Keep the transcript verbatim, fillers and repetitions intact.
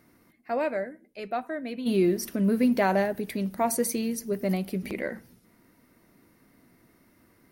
However, a buffer may be used when moving data between processes within a computer.